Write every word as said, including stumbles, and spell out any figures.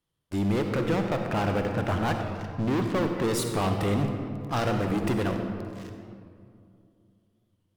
දීමේ ප්‍රජා සත්කාර වැඩසටහනක් නිව් සවුත් වේල්ස් ප්‍රාන්තයෙන් ආරම්භ වී තිබෙනවා.